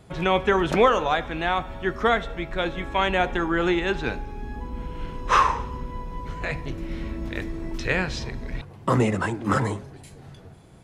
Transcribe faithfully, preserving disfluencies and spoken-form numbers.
To know if there was more to life, and now you're crushed because you find out there really isn't. Fantastic, man. I'm here to make money.